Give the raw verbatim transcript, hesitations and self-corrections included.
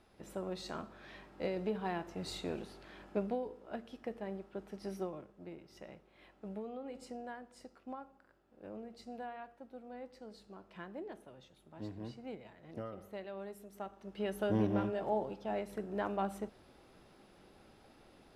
savaşan bir hayat yaşıyoruz. Ve bu hakikaten yıpratıcı, zor bir şey. Bunun içinden çıkmak, onun içinde ayakta durmaya çalışmak, kendinle savaşıyorsun. Başka Hı-hı. bir şey değil yani. Yani evet. Kimseyle o resim sattım, piyasa Hı-hı. bilmem ne, o hikayesinden bahset.